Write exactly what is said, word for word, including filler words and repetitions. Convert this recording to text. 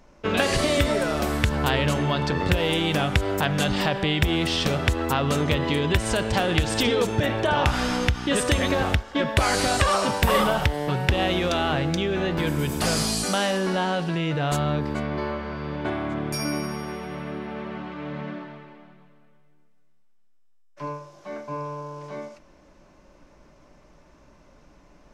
I don't want to play now, I'm not happy, be sure I will get you this, I tell you, stupid dog. You stinker, you barker, the pillar. Oh, there you are, I knew that you'd return, my lovely dog.